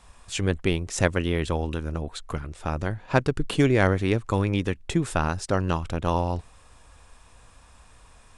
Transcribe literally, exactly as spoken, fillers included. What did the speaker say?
instrument being several years older than Oak's grandfather, had the peculiarity of going either too fast or not at all.